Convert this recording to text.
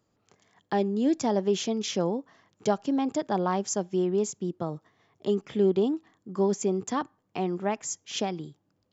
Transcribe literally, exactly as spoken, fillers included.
a new television show documented the lives of various people including Goh Sin Tub and Rex Shelley